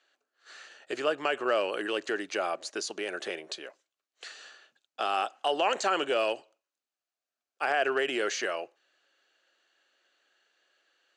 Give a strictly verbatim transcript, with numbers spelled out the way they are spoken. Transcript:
If you like Mike Rowe or you like dirty jobs, this will be entertaining to you. Uh, a long time ago, I had a radio show